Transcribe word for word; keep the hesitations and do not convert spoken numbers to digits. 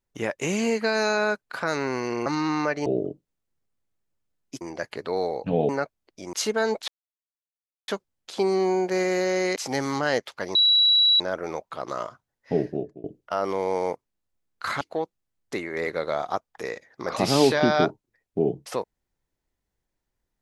いや、映画館、あんまりいおう、いんだけど、おう、な、一番直近でいちねんまえとかになるのかな。ほうほうほう。あの、カラコっていう映画があって、まあ、実カラオケ写、行こう。おう、そう、